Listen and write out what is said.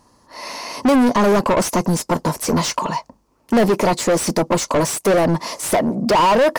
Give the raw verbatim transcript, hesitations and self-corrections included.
Není ale jako ostatní sportovci na škole. Nevykračuje si to po škole stylem jsem dark